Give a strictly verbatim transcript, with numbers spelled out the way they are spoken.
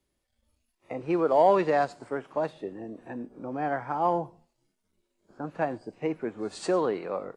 And he would always ask the first question, and, and no matter how sometimes the papers were silly or